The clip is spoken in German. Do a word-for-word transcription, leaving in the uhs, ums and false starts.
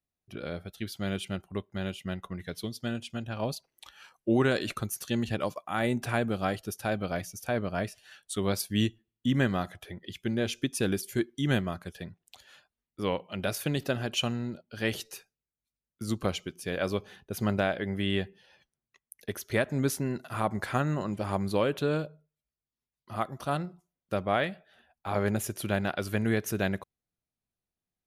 äh, Vertriebsmanagement, Produktmanagement, Kommunikationsmanagement heraus. Oder ich konzentriere mich halt auf einen Teilbereich des Teilbereichs des Teilbereichs, sowas wie E-Mail-Marketing. Ich bin der Spezialist für E-Mail-Marketing. So, und das finde ich dann halt schon recht super speziell. Also, dass man da irgendwie Expertenwissen haben kann und haben sollte, Haken dran, dabei. Aber wenn das jetzt so deine, also wenn du jetzt deine